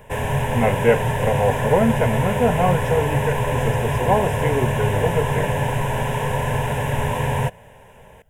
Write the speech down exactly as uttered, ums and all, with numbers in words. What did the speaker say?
Нардеп з правоохоронцями наздогнали чоловіка і застосували силу для його затримання.